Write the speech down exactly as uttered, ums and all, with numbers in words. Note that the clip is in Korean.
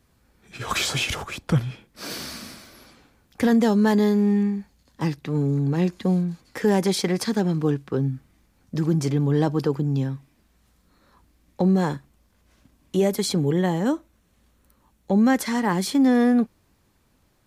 여기서 이러고 있다니. 그런데 엄마는 알뚱말뚱 그 아저씨를 쳐다만 볼 뿐 누군지를 몰라보더군요. 엄마, 이 아저씨 몰라요? 엄마 잘 아시는